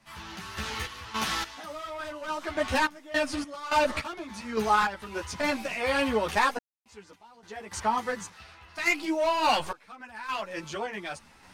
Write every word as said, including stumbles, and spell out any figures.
Hello and welcome to Catholic Answers Live, coming to you live from the tenth Annual Catholic Answers Apologetics Conference. Thank you all for coming out and joining us.